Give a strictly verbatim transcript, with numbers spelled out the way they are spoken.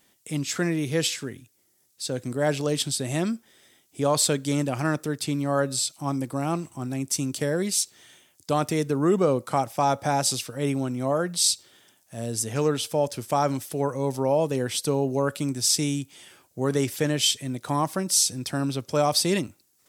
in Trinity history. So congratulations to him. He also gained one hundred thirteen yards on the ground on nineteen carries. Dante DeRubo caught five passes for eighty-one yards. As the Hillers fall to five and four overall, they are still working to see where they finish in the conference in terms of playoff seeding.